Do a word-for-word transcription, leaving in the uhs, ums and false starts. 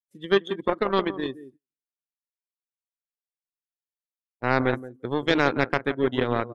Se divertido. Qual que é o nome desse? Ah, mas eu vou ver na, na categoria lá.